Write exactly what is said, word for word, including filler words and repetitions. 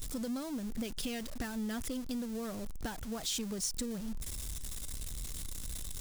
For the moment, they cared about nothing in the world but what she was doing.